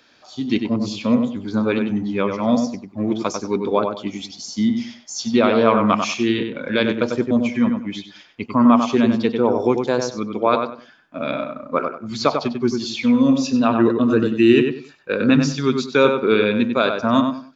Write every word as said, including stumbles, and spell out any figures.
des conditions qui vous invalident une divergence, et que quand vous tracez votre droite qui est juste ici, si derrière le marché, là elle n'est pas très pentue en plus, et quand le marché, l'indicateur recasse votre droite, euh, voilà, vous sortez de position, scénario invalidé, euh, même si votre stop euh, n'est pas atteint,